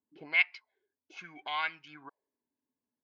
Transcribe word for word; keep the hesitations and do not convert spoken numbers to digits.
connect to on the road.